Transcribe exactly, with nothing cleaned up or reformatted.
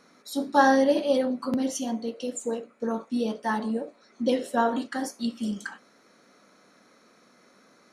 Su padre era un comerciante que fue propietario de fábricas y fincas.